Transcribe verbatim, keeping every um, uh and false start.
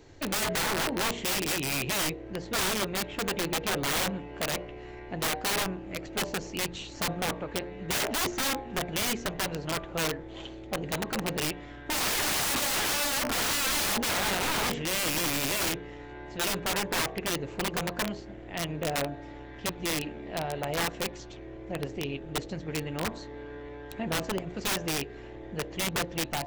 This way you make sure that you get your line correct and the akaram expresses each subnote. Okay, there is sound that really sometimes is not heard or the gamakam hadri. It's very important to articulate the full gamakams and uh, keep the uh, laya fixed, that is the distance between the notes, and also emphasize the the three by three pattern.